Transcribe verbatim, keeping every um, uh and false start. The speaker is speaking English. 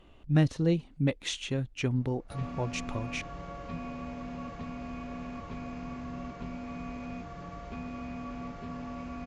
Medley, mixture, jumble and hodgepodge.